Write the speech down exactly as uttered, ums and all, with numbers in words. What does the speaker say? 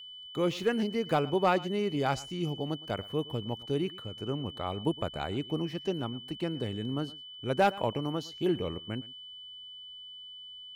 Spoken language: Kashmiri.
کٲشرٮ۪ن ہٕنٛدِ غلبہٕ واجنہِ رِیٲستی حکوٗمت طرفہٕ خۄدمۄختٲری خٲطرٕ مُطالبہٕ پتہٕ آیہِ کنۄہ شیتھ نمنتھ کٮ۪ن دہلِین منٛز لداخ آٹونامس ہل ڈیولپمنٹ